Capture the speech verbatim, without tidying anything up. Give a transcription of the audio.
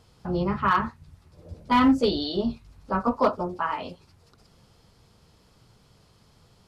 แบบนี้นะคะแต้มสีแล้วก็กดลงไป